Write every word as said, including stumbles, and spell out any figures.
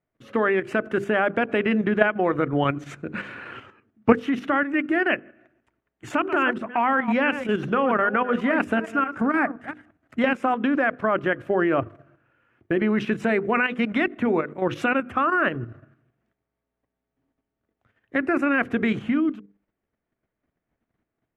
story except to say, I bet they didn't do that more than once. But she's starting to get it. Sometimes our yes is no and our no is yes. That's not correct. Yes, I'll do that project for you. Maybe we should say when I can get to it or set a time. It doesn't have to be huge.